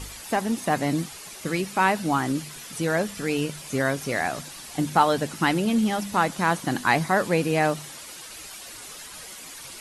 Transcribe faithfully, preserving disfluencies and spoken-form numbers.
seven seven, three five one, zero three zero zero and follow the Climbing in Heels podcast on iHeartRadio